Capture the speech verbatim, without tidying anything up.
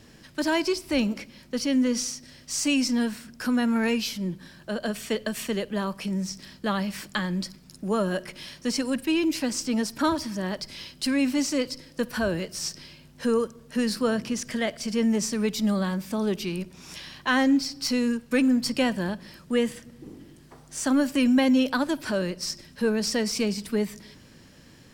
But I did think that in this season of commemoration of, of Philip Larkin's life and work, that it would be interesting as part of that to revisit the poets who, whose work is collected in this original anthology, and to bring them together with some of the many other poets who are associated with